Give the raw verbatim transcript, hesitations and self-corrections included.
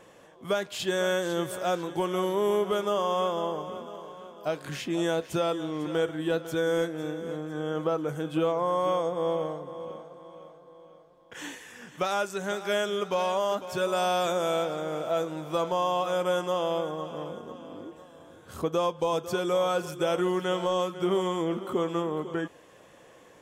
واكشف عن قلوبنا أغشية المرية والحجاب وأزهق الباطل عن ضمائرنا. خدا باطل از درون ما دور کنو.